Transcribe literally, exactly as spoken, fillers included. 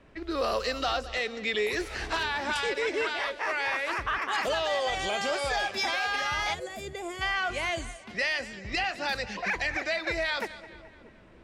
Duo in Los Angeles. Hi, Heidi. Hi, Frank. Hello, Atlanta. What's up, y'all? L A in the house. Yes. Yes, yes, honey. And today we have